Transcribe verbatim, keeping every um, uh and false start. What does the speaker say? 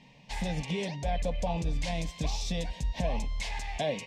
Let's get back up on this gangster shit. Hey, hey.